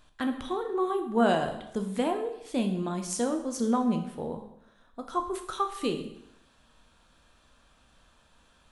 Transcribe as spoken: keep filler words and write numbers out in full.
And upon my word, the very thing my soul was longing for, a cup of coffee.